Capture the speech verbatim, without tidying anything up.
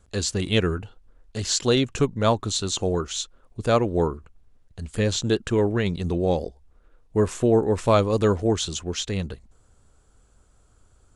As they entered, a slave took Malchus's horse without a word, and fastened it to a ring in the wall, where four or five other horses were standing.